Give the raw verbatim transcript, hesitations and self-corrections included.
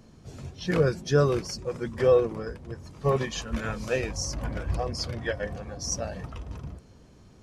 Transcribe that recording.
She was jealous of the girl with polish on her nails and a handsome guy on her side.